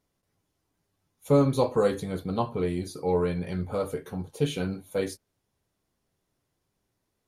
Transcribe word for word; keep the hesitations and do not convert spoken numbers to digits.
Firms operating as monopolies or in imperfect competition face